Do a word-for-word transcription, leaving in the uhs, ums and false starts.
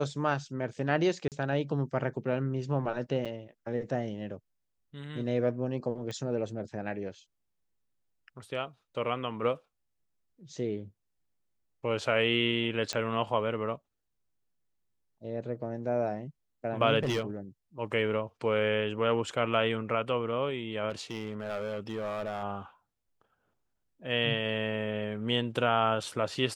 más mercenarios que están ahí como para recuperar el mismo malete, maleta de dinero. Uh-huh. Y Nate Bad Bunny como que es uno de los mercenarios. Hostia, todo random, bro. Sí. Pues ahí le echaré un ojo a ver, bro. Es recomendada, ¿eh? Para vale, tío. Culón. Ok, bro. Pues voy a buscarla ahí un rato, bro, y a ver si me la veo, tío, ahora. Eh, mientras la siesta.